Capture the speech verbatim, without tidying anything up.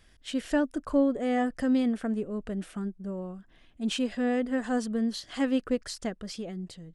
She felt the cold air come in from the open front door, and she heard her husband's heavy quick step as he entered.